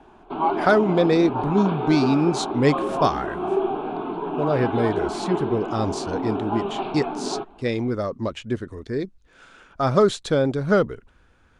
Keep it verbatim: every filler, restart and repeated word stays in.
How many blue beans make five? When I had made a suitable answer into which its came without much difficulty, our host turned to Herbert.